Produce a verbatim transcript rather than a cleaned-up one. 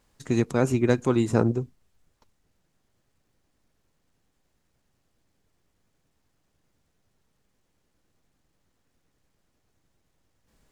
que se pueda seguir actualizando.